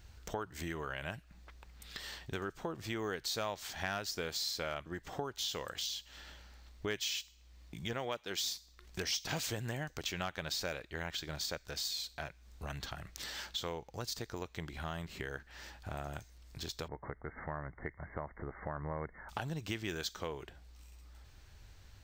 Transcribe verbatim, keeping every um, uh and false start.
report viewer in it. The report viewer itself has this uh, report source, which, you know what, there's there's stuff in there, but you're not going to set it. You're actually going to set this at runtime. So let's take a look in behind here. Uh, just double click this form and take myself to the form load. I'm going to give you this code.